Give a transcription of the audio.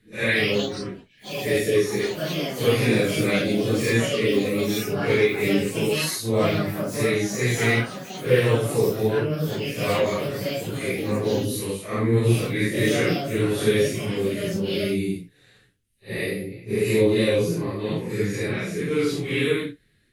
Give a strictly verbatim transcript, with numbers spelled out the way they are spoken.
traigo este, este, generacional. Entonces, eh, descubrí que el sexual se se pero fue por estaba porque no vamos a mí me gusta PlayStation, yo no soy así como de que muy eh, de que odia a los demás, ¿no? Porque dicen, ah, este tú eres superior,